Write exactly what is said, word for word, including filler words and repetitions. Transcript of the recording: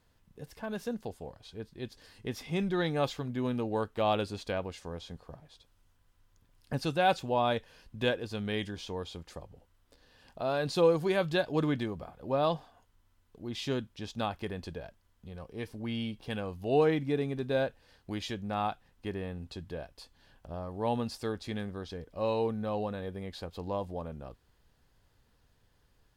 It's kind of sinful for us. It's, it's, it's hindering us from doing the work God has established for us in Christ. And so that's why debt is a major source of trouble. Uh, and so if we have debt, what do we do about it? Well, we should just not get into debt. You know, if we can avoid getting into debt, we should not get into debt. Uh, Romans thirteen and verse eight, owe no one anything except to love one another.